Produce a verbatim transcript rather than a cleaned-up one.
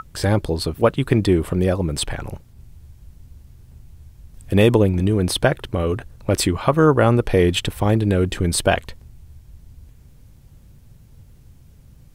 Examples of what you can do from the Elements panel. Enabling the new Inspect mode lets you hover around the page to find a node to inspect.